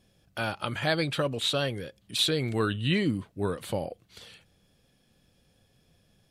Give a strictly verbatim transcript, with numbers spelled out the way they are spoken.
Uh, I'm having trouble saying that, seeing where you were at fault.